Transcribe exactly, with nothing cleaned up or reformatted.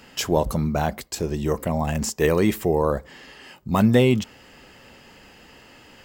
Welcome back to the York Alliance Daily for Monday,